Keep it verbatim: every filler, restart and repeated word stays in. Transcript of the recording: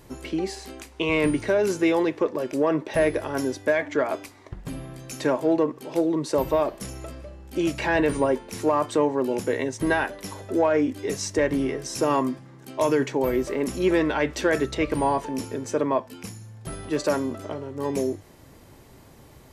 piece, and because they only put like one peg on this backdrop to hold him hold himself up, he kind of like flops over a little bit, and it's not quite as steady as some other toys. And even I tried to take him off and, and set him up just on, on a normal